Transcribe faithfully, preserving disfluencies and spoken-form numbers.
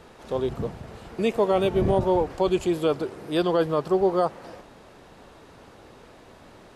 Toliko. Nikoga ne bi mogao podići iznad jednoga iznad drugoga.